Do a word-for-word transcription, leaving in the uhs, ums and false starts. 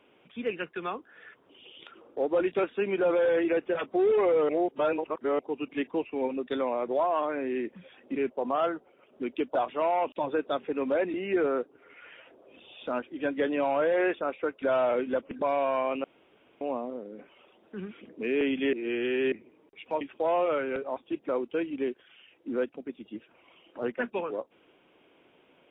Qui exactement? Oh bah l'Italsim, il avait, il a été à Pau, euh, bon, bah, on court toutes les courses où on était à droite, hein, et il est pas mal. Le Cap d'Argent, sans être un phénomène, il, euh, c'est un, il vient de gagner en haie, c'est un choc qu'il a, il a pris pas un, hein, euh, mm-hmm. mais il est, et, je pense qu'il froid, en style à Hauteuil, il est, il va être compétitif. Avec un pour